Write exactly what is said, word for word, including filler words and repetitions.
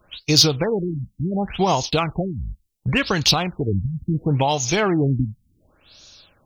is available at Annex Wealth dot com. Different types of investments involve varying